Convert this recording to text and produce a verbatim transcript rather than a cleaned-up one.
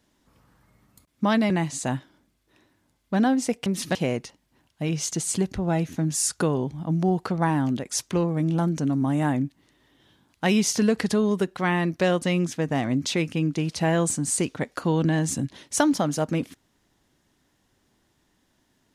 My name's Nessa. When I was a kid, I used to slip away from school and walk around exploring London on my own. I used to look at all the grand buildings with their intriguing details and secret corners, and sometimes I'd meet